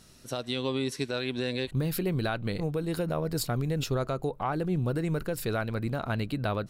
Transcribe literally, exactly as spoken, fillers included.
साथियों को भी इसकी तरकीब देंगे। महफिल मिलाद में मुबल्लिग दावत इस्लामी ने शुरका को आलमी मदनी मरकज फैज़ान मदीना आने की दावत